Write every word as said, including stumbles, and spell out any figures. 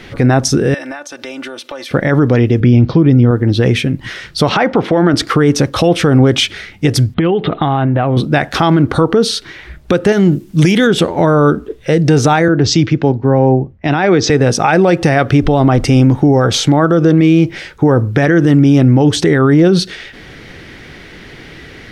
And that's and that's a dangerous place for everybody to be, including the organization. So high performance creates a culture in which it's built on that, that common purpose. But then leaders are a desire to see people grow. And I always say this, I like to have people on my team who are smarter than me, who are better than me in most areas.